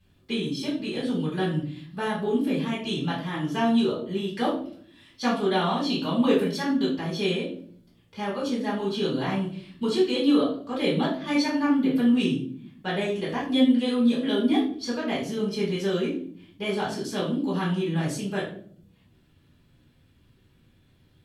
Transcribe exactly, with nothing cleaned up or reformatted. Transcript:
tỷ chiếc đĩa dùng một lần và bốn phẩy hai tỷ mặt hàng dao nhựa, ly cốc. Trong số đó chỉ có mười phần trăm được tái chế. Theo các chuyên gia môi trường ở Anh, một chiếc đĩa nhựa có thể mất hai trăm năm để phân hủy, và đây là tác nhân gây ô nhiễm lớn nhất cho các đại dương trên thế giới, đe dọa sự sống của hàng nghìn loài sinh vật.